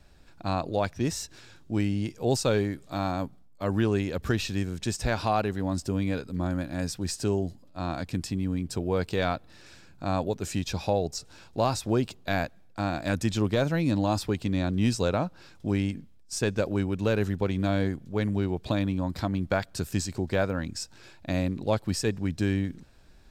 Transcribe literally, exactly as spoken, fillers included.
uh, like this. We also uh, are really appreciative of just how hard everyone's doing it at the moment, as we still uh, are continuing to work out uh, what the future holds. Last week at uh, our digital gathering and last week in our newsletter, we said that we would let everybody know when we were planning on coming back to physical gatherings. And like we said we do